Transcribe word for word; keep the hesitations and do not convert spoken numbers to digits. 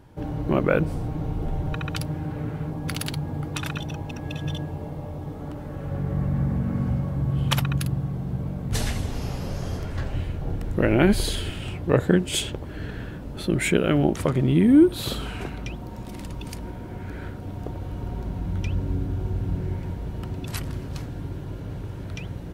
My bad. Very nice. Records. Some shit I won't fucking use.